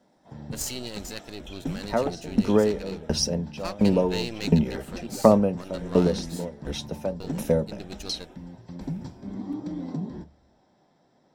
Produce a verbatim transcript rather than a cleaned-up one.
The senior executive who's managing Harrison the Gray Otis and John Lowell Junior, two prominent Federalist lawyers, defended Fairbanks.